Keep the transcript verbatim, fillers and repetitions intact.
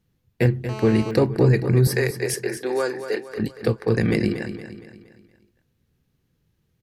El politopo de cruce es el dual del politopo de medida.